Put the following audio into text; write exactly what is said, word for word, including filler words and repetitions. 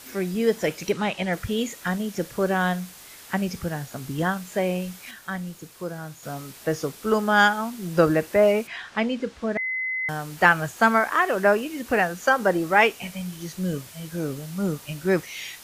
for you, it's like to get my inner peace, I need to put on, I need to put on some Beyonce. I need to put on some Peso Pluma, Doble P. I need to put on um, Donna Summer. I don't know. You need to put on somebody, right? And then you just move and groove and move and groove.